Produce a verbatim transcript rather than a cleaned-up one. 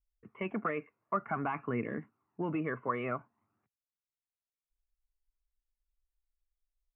take a break, or come back later. We'll be here for you.